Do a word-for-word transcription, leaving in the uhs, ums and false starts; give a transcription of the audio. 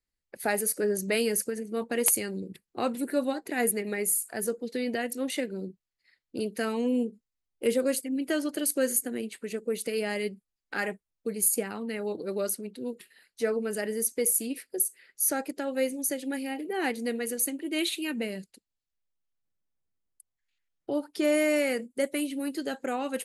faz as coisas bem, as coisas vão aparecendo. Óbvio que eu vou atrás, né? Mas as oportunidades vão chegando. Então, eu já gostei muitas outras coisas também. Tipo, já gostei da área, área policial, né? Eu, eu gosto muito de algumas áreas específicas, só que talvez não seja uma realidade, né? Mas eu sempre deixo em aberto. Porque depende muito da prova.